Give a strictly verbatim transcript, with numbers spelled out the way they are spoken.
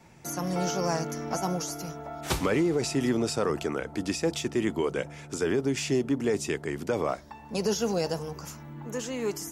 Со мной не желает о замужестве. Мария Васильевна Сорокина, пятьдесят четыре года, заведующая библиотекой, вдова. Не доживу я до внуков. Доживете.